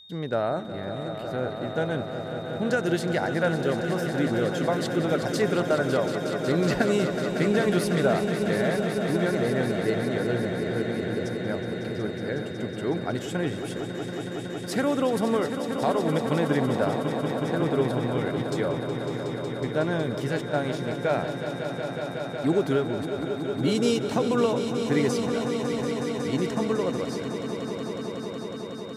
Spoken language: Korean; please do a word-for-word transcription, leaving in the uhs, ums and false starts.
입니다. 예, 기사 일단은 혼자 들으신 게 아니라는 점 플러스 드리고요. 주방 식구들과 같이 들었다는 점 굉장히 굉장히 좋습니다. 예, 두 명이 네 명이 네 명이 여덟 명이 여덟 명이 여섯 명 계속 이렇게 쭉쭉쭉 많이 추천해 주십시오. 새로 들어온 선물 바로 보내드립니다. 새로 들어온 선물 있죠. 일단은 기사식당이시니까 요거 드려보고 싶어요. 미니 텀블러 드리겠습니다. 미니 텀블러가 들어왔어요.